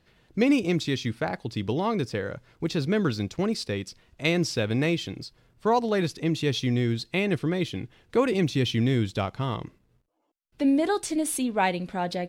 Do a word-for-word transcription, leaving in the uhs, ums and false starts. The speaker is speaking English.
Many M T S U faculty belong to Terra, which has members in twenty states and seven nations. For all the latest M T S U news and information, go to M T S U news dot com. The Middle Tennessee Writing Project